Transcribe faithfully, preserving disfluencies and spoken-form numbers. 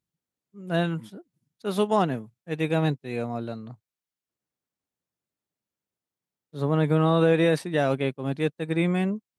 En- se se supone, éticamente, digamos hablando. Se supone que uno debería decir, ya, ok, cometí este crimen,